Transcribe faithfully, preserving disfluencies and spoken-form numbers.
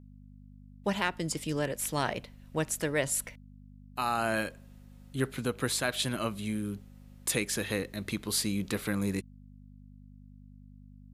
What happens if you let it slide? What's the risk? Uh, your the perception of you takes a hit and people see you differently.